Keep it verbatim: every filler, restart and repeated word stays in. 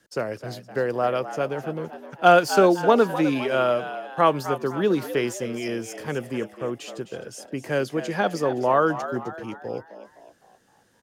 Sorry, it's very loud outside there for a minute. Uh, so one of the uh, problems that they're really facing is kind of the approach to this, because what you have is a large group of people